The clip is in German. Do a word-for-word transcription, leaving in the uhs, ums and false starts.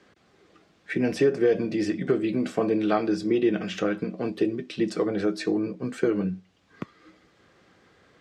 Finanziert werden diese überwiegend von den Landesmedienanstalten und den Mitgliedsorganisationen und Firmen.